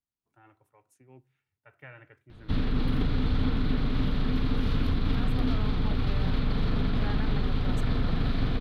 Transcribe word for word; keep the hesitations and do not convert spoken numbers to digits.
állnak a frakciók, tehát kell neked küzdeni. Azt gondolom, hogy nem megyek be az